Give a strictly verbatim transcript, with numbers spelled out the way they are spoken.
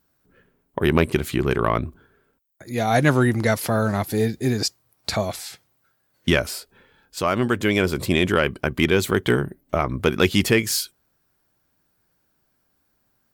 Or you might get a few later on. Yeah, I never even got far enough. It It is tough. Yes. So I remember doing it as a teenager. I, I beat it as Richter. Um, but like he takes